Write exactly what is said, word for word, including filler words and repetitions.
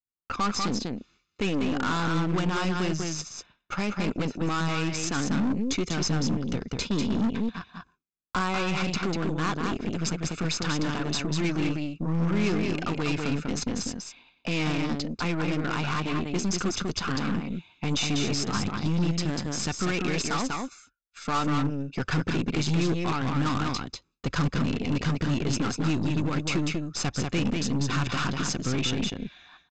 constant thing. Um, when I was pregnant with my son, two thousand thirteen, I had to go on mat leave. It was like the first time that I was really, really away from the business. And I remember I had a business coach at the time, and she was like, you need to separate yourself from your company, because you are not the company, and the company is not you. You are two separate things, and you have to have a separation.